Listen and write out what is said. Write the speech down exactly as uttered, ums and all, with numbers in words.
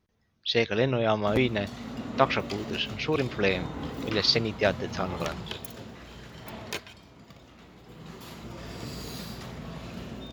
Seega lennujaama öine taksopuudus on suurim probleem, millest seni teateid saanud olen.